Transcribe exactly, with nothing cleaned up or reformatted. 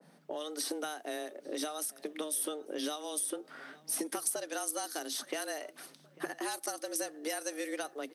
Onun dışında e, JavaScript olsun, Java olsun, sintaksları biraz daha karışık. Yani her tarafta mesela bir yerde virgül atmak